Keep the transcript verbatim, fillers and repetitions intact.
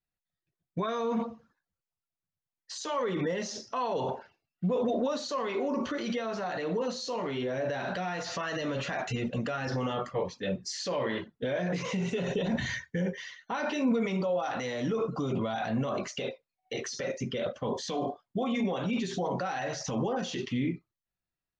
Well, sorry, miss. Oh, we're, we're sorry. All the pretty girls out there, we're sorry yeah, that guys find them attractive and guys want to approach them. Sorry. Yeah? How can women go out there, look good, right, and not expect expect to get approached? So what you want? You just want guys to worship you